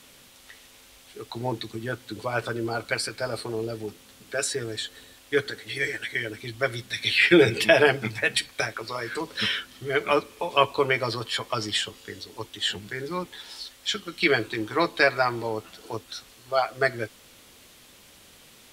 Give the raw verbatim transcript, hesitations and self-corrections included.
És akkor mondtuk, hogy jöttünk váltani, már persze telefonon le volt beszélve, és jöttek, hogy jöjjenek, jöjjenek, és bevittek egy külön terembe, becsukták az ajtót. Akkor még az, ott so, az is sok pénz volt, ott is sok pénz volt. És akkor kimentünk Rotterdamba, ott, ott megvett